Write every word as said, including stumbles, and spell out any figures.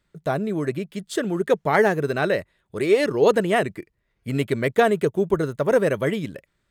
தண்ணி ஒழுகி கிச்சன் முழுக்க பாழாகுறதுனால ஒரே ரோதனையா இருக்கு, இன்னிக்கு மெக்கானிக்க கூப்பிடுறத தவிர வேற வழி இல்ல.